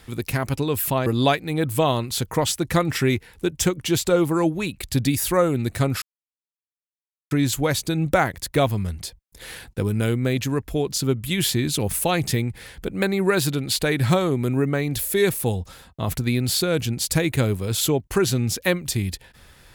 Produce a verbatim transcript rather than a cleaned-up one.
the capital of fire, a lightning advance across the country that took just over a week to dethrone the country's Western-backed government. There were no major reports of abuses or fighting, but many residents stayed home and remained fearful after the insurgents' takeover saw prisons emptied